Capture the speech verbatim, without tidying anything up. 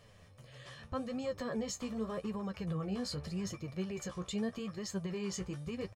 Пандемијата не стигнува и во Македонија, со триесет и две лица починати и двесте деведесет и девет